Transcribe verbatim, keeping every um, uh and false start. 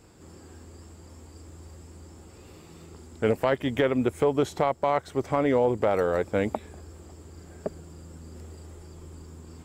And if I could get them to fill this top box with honey, all the better, I think.